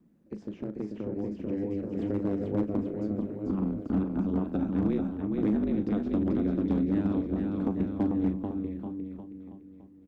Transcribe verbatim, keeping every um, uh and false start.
It's a showcase towards the journey of the strength of the work on the work. I love that. And we, and we haven't even touched on what you guys are doing now.